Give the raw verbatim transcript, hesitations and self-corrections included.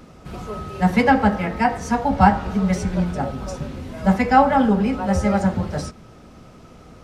De fet, el patriarcat s'ha ocupat d'invisibilitzar-les, de fer caure en l'oblit les seves aportacions.